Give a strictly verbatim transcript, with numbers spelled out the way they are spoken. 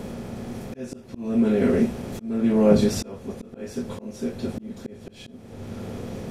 As a preliminary, familiarize yourself with the basic concept of nuclear fission.